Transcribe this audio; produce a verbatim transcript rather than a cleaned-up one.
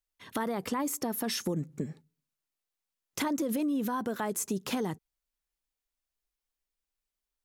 war der Kleister verschwunden. Tante Winnie war bereits die Keller